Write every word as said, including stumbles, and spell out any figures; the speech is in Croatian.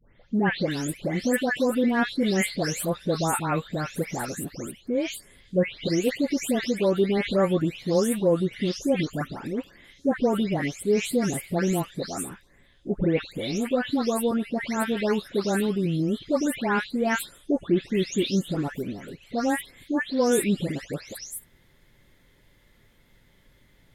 Nacionalni centar za koordinaciju nestalih osoba Australske savezne policije već trideset četiri godine provodi svoju godišnju tjednu kampanju za podizanje svijesti o nestalim osobama. U priopćenju glasnogovornica kaže da usluga nudi niz publikacija, uključujući informativne listove na svojoj internetskoj stranici.